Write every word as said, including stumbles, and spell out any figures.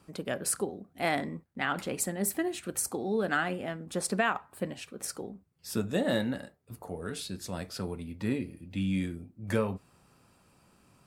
to go to school. And now Jason is finished with school, and I am just about finished with school. So then, of course, it's like, so what do you do? Do you go